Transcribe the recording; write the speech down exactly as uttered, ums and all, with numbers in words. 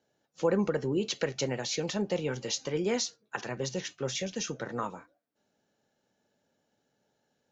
Foren produïts per generacions anteriors d'estrelles a través d'explosions de supernova.